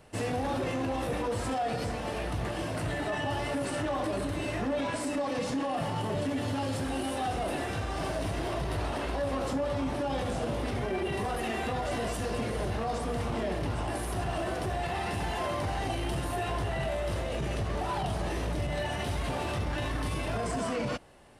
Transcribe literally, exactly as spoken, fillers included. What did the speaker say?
C'est one wonderful sight. The Bank of Scotland Great Scottish Run for two thousand eleven. Over twenty thousand people running across the city across the weekend. This is a